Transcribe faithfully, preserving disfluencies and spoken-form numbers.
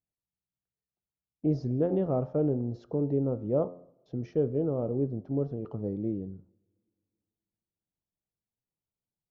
Izelllan iɣerfanen n Skandinavya ttemcabin ɣer wid n Tmurt n Yiqbayliyen.